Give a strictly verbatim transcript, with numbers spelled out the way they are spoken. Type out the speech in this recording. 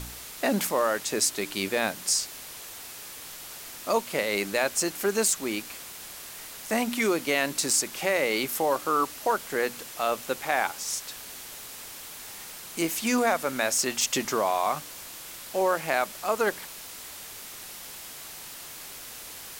and for artistic events. Okay, that's it for this week. Thank you again to Sakai for her portrait of the past. If you have a message to draw or have other